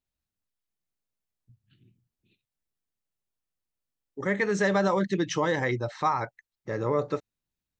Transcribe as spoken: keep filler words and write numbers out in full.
وكده كده زي ما انا قلت من شويه هيدفعك. يعني هو الطفل